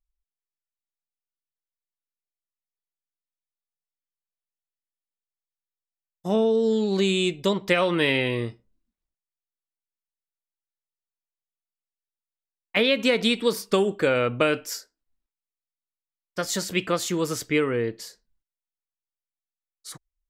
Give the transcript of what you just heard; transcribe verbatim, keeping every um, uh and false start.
Holy, don't tell me. I had the idea it was Toka, but that's just because she was a spirit. So